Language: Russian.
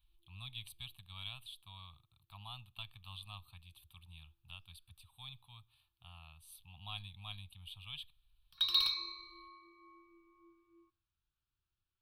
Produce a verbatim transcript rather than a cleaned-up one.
Многие эксперты говорят, что команда так и должна входить в турнир, да, то есть потихоньку, а, с малень- маленькими шажочками.